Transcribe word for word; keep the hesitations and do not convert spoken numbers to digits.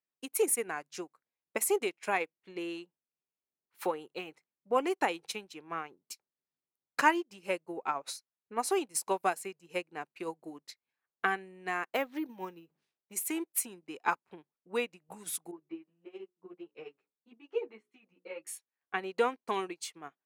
e think say na joke. Person dey try play for im end, but later e change im mind. Carry the egg go house. Na so e discover say the egg na pure gold. And na every morning the same thing dey happen wey the goose go dey lay golden egg. E begin dey see the eggs and e don turn rich man.